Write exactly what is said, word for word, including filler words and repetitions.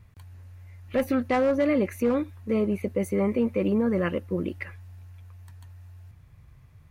Resultados de la elección del Vicepresidente interino de la República.